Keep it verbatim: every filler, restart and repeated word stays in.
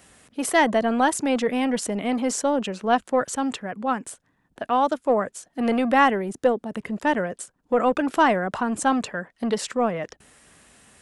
He said that unless Major Anderson and his soldiers left Fort Sumter at once, that all the forts and the new batteries built by the Confederates would open fire upon Sumter and destroy it.